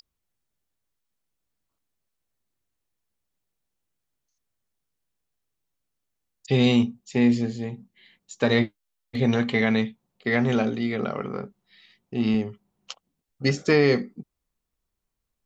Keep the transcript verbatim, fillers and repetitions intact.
Sí, sí, sí, sí. Estaría genial que gane, que gane la liga, la verdad. Y, ¿viste?